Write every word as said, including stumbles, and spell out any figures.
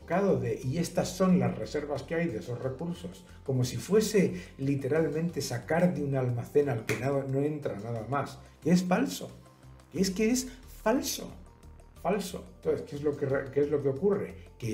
de y estas son las reservas que hay de esos recursos, como si fuese literalmente sacar de un almacén al que nada, no entra nada más. Y es falso. Y es que es falso. Falso. Entonces, ¿qué es lo que, qué es lo que ocurre? Que